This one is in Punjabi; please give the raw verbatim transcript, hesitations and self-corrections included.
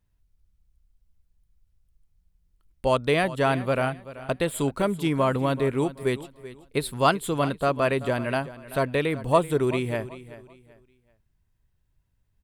ਪੌਦਿਆਂ, ਜਾਨਵਰਾਂ ਅਤੇ ਸੂਖਮ ਜੀਵਾਣੂਆਂ ਦੇ ਰੂਪ ਵਿੱਚ ਇਸ ਵੰਨ ਸੁਵੰਨਤਾ ਬਾਰੇ ਜਾਣਨਾ ਸਾਡੇ ਲਈ ਬਹੁਤ ਜ਼ਰੂਰੀ ਹੈ।